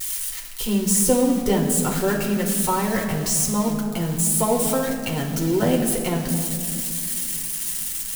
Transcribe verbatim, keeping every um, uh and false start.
came so dense a hurricane of fire and smoke and sulfur and legs and